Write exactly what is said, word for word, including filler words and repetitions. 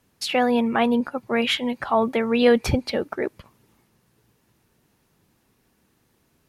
Australian mining corporation called the Rio Tinto Group.